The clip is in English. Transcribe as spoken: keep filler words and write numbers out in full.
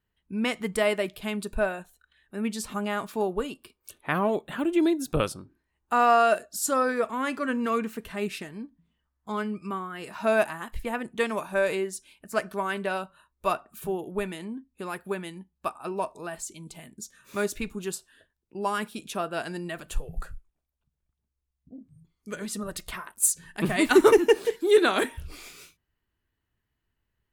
met the day they came to Perth, and we just hung out for a week. How how did you meet this person? Uh, so I got a notification on my Her app. If you haven't don't know what Her is, it's like Grindr, but for women who like women, but a lot less intense. Most people just like each other and then never talk. Very similar to cats. Okay, um, you know.